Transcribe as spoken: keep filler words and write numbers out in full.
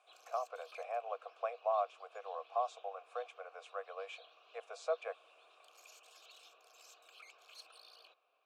Competent to handle a complaint lodged with it or a possible infringement of this regulation. If the subject